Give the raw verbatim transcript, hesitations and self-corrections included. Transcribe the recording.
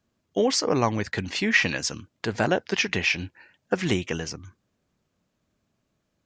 also along with Confucianism developed the tradition of legalism.